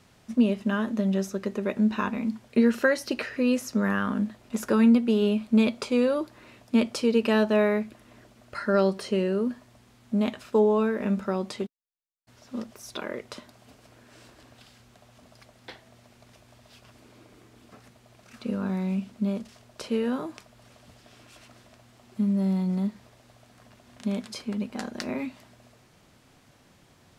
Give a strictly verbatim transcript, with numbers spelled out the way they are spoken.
with me. If not, then just look at the written pattern. Your first decrease round is going to be knit two, knit two together, purl two, knit four, and purl two. So let's start. Do our knit two, and then knit two together,